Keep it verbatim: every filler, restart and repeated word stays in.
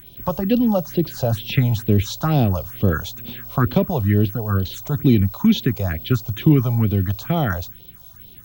But they didn't let success change their style at first. For a couple of years, they were strictly an acoustic act, just the two of them with their guitars.